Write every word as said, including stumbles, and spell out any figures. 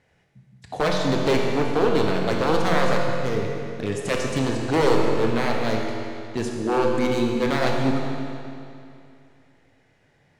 question if they were folding or not. Like the whole time I was like, okay, like this Texas team is good. They're not like this world beating. They're not like you.